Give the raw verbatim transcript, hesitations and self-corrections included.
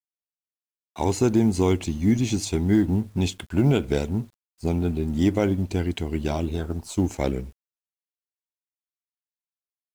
Außerdem sollte jüdisches Vermögen nicht geplündert werden, sondern den jeweiligen Territorialherren zufallen.